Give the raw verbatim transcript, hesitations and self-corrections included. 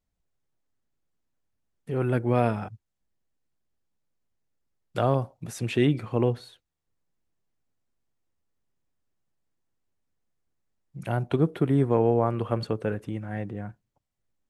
يقول لك بقى. اه بس مش هيجي خلاص. يعني انتوا جبتوا ليفا وهو عنده خمسة وتلاتين عادي يعني.